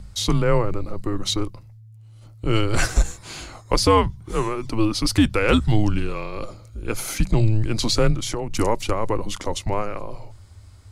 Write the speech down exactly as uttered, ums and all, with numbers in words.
så laver jeg den her burger selv. Øh, og så, du ved, så skete der alt muligt, og jeg fik nogle interessante, sjove jobs. Jeg arbejdede hos Claus Meyer, og